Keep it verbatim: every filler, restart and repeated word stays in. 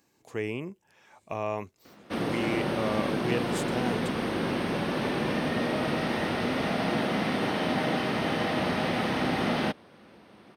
Ukraine. Um, we uh, we understand.